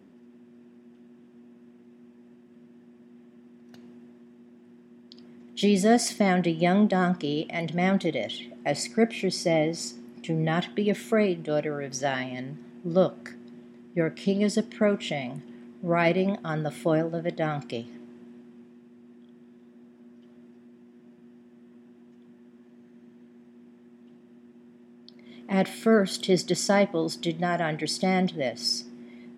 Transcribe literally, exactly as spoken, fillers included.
Jesus found a young donkey and mounted it, as Scripture says, "Do not be afraid, daughter of Zion. Look, your king is approaching, riding on the foal of a donkey." At first his disciples did not understand this.